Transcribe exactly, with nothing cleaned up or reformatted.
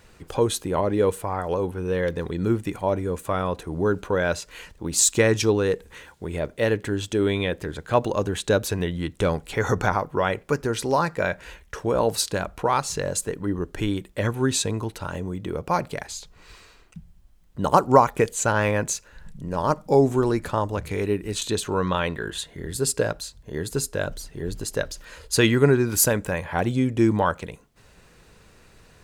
We post the audio file over there, then we move the audio file to WordPress, we schedule it, we have editors doing it, there's a couple other steps in there you don't care about, right? But there's like a twelve-step process that we repeat every single time we do a podcast. Not rocket science, not overly complicated, it's just reminders. Here's the steps, here's the steps, here's the steps. So you're going to do the same thing. How do you do marketing?